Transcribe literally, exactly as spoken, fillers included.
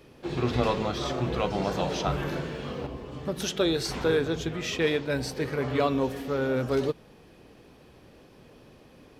różnorodność kulturową Mazowsza. No cóż, to jest, to jest rzeczywiście jeden z tych regionów województwa